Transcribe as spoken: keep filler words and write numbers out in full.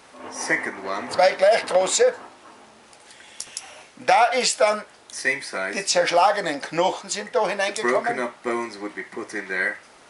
Second one. Zwei gleich große. Da ist dann Same size. Die zerschlagenen Knochen sind da hineingekommen. Broken up bones would be put in there.